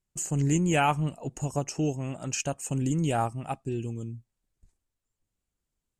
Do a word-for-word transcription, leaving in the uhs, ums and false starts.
von linearen Operatoren anstatt von linearen Abbildungen.